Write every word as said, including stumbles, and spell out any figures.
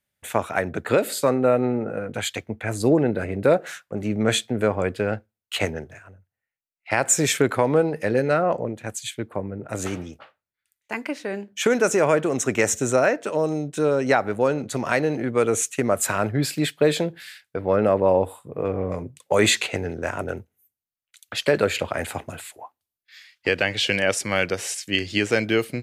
einfach ein Begriff, sondern äh, da stecken Personen dahinter und die möchten wir heute kennenlernen. Herzlich willkommen, Elena, und herzlich willkommen, Arseni. Dankeschön. Schön, dass ihr heute unsere Gäste seid. Und äh, ja, wir wollen zum einen über das Thema Zahnhüsli sprechen. Wir wollen aber auch äh, euch kennenlernen. Stellt euch doch einfach mal vor. Ja, danke schön erstmal, dass wir hier sein dürfen.